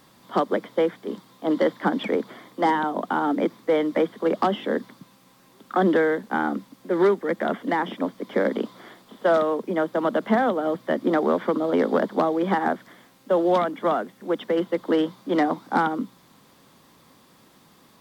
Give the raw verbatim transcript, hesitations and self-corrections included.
public safety in this country. Now, um, it's been basically ushered under um, the rubric of national security. So, you know, some of the parallels that, you know, we're familiar with, while we have the war on drugs, which basically, you know, um,